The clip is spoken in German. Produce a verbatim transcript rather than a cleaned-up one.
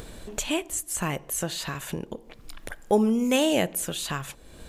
Qualitätszeit zu schaffen, um Nähe zu schaffen.